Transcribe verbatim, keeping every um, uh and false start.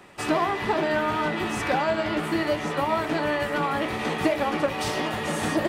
Storm coming on, sky that you see the storm coming on. Take off the